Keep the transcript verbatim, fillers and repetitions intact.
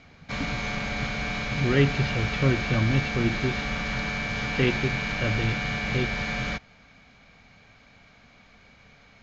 Reuters authority on Reuters stated that they hate